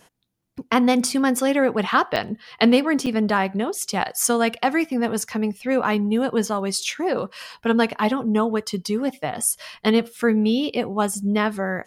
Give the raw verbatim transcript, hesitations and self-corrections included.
And then two months later, it would happen. And they weren't even diagnosed yet. So like everything that was coming through, I knew it was always true. But I'm like, I don't know what to do with this. And it, for me, it was never